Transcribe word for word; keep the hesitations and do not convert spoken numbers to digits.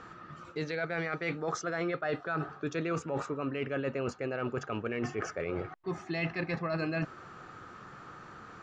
इस जगह पे हम यहाँ पे एक बॉक्स लगाएंगे पाइप का। तो चलिए उस बॉक्स को कंप्लीट कर लेते हैं, उसके अंदर हम कुछ कंपोनेंट्स फिक्स करेंगे। तो फ्लैट करके थोड़ा सा अंदर